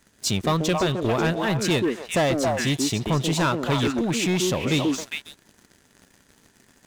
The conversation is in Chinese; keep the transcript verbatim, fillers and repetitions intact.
警方侦办国安案件，在紧急情况之下可以不需手令。